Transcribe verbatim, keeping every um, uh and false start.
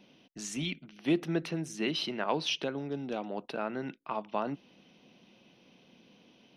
Sie widmeten sich in Ausstellungen der modernen Avant